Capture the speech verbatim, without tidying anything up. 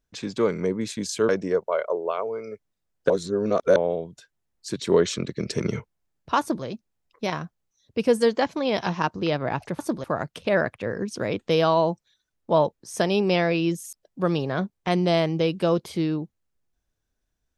she's doing. Maybe she's served the idea by allowing that not involved situation to continue. Possibly. Yeah. Because there's definitely a happily ever after possibly for our characters, right? They all, well, Sunny marries Romina, and then they go to